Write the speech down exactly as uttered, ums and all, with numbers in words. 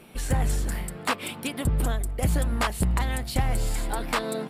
Get the pump, that's a must, I don't trust. Okay.